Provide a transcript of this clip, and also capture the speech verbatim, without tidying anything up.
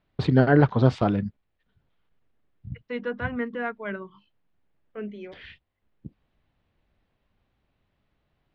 cocinar las cosas salen. Estoy totalmente de acuerdo contigo.